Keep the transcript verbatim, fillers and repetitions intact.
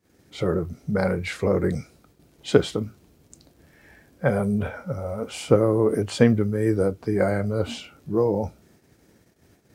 sort of managed floating system. And uh, so it seemed to me that the I M F's role